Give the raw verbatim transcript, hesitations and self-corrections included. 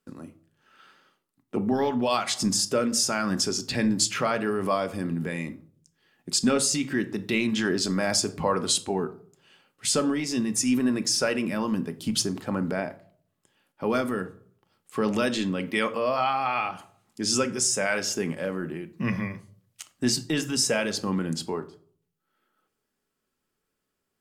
The world watched in stunned silence as attendants tried to revive him in vain. It's no secret that danger is a massive part of the sport. For some reason, it's even an exciting element that keeps them coming back. However, for a legend like Dale, ah, this is like the saddest thing ever, dude. Mm-hmm. This is the saddest moment in sports.